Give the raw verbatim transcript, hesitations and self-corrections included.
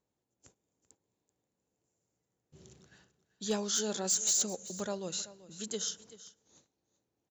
я уже раз все убралось видишь